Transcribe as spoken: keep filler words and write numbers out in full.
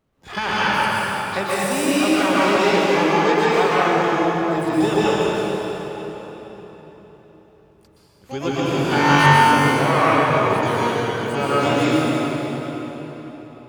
Paths and see a foundation on which our home is built. If we look at the